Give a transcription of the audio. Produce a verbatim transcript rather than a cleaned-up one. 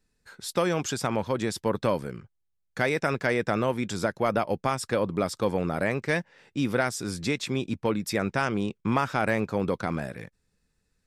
Stoją przy samochodzie sportowym. Kajetan Kajetanowicz zakłada opaskę odblaskową na rękę i wraz z dziećmi i policjantami macha ręką do kamery.